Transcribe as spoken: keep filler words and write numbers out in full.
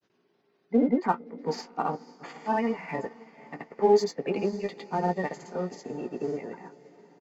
The top of a fire hazard and poses a danger to other vessels in the area.